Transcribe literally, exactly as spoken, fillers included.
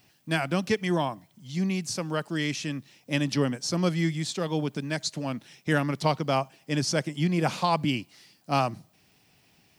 Now, don't get me wrong. You need some recreation and enjoyment. Some of you, you struggle with the next one here I'm going to talk about in a second. You need a hobby. Um,